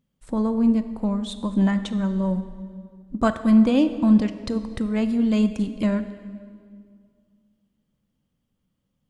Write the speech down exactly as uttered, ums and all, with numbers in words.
following the course of natural law. But when they undertook to regulate the earth,